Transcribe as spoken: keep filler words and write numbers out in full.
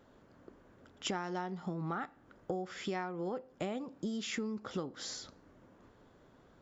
Jalan Hormat, Ophir Road and Yishun Close.